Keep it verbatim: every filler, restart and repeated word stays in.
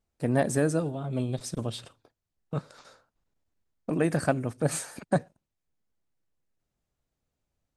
كأنها ازازة واعمل نفسي بشرب. والله تخلف بس.